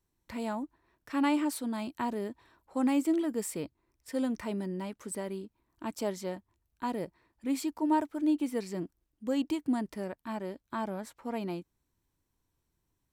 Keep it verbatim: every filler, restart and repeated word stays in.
जोबथायाव, खानाइ हास'नाय आरो हनायजों लोगोसे सोलोंथाय मोननाय पुजारी, आचार्य आरो ऋषिकुमारफोरनि गेजेरजों वैदिक मोन्थोर आरो आरज फरायनाय।